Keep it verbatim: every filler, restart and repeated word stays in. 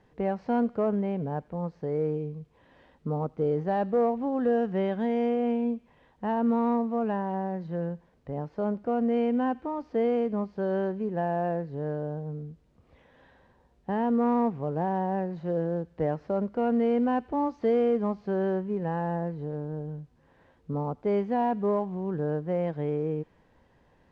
Personne connaît ma pensée. Montez à bord, vous le verrez. À mon volage, personne connaît ma pensée dans ce village. À mon volage, personne connaît ma pensée dans ce village. Montez à bord, vous le verrez.